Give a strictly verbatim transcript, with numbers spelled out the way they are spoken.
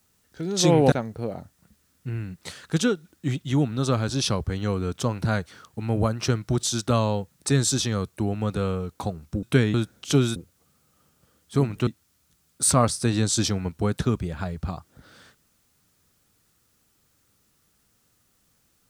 可是说我上课啊，嗯，可是以以我们那时候还是小朋友的状态，我们完全不知道这件事情有多么的恐怖。对，就是就是，所以我们对 SARS 这件事情，我们不会特别害怕。